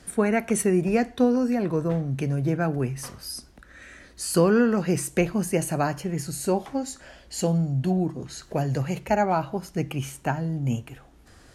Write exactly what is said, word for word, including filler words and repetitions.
fuera que se diría todo de algodón que no lleva huesos. Solo los espejos de azabache de sus ojos son duros, cual dos escarabajos de cristal negro.